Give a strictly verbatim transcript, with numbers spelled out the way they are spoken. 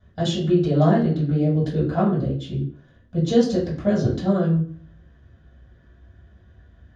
I should be delighted to be able to accommodate you, but just at the present time